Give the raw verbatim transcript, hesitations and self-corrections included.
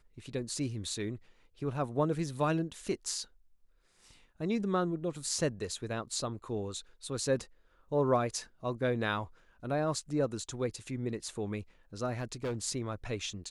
If you don't see him soon, he will have one of his violent fits." I knew the man would not have said this without some cause, so I said, "All right, I'll go now," and I asked the others to wait a few minutes for me, as I had to go and see my patient.